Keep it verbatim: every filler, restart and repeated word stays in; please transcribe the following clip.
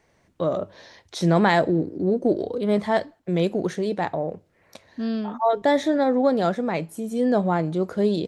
呃，只能买五五股，因为它每股是一百欧。然嗯后，但是呢，如果你要是买基金的话，你就可以